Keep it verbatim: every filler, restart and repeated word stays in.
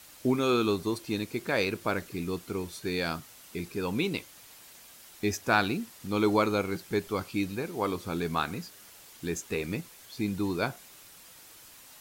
Uno de los dos tiene que caer para que el otro sea el que domine. Stalin no le guarda respeto a Hitler o a los alemanes, les teme, sin duda.